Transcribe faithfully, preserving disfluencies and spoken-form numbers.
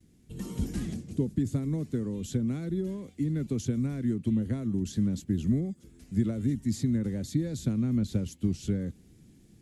Το πιθανότερο σενάριο είναι το σενάριο του μεγάλου συνασπισμού, δηλαδή της συνεργασίας ανάμεσα στους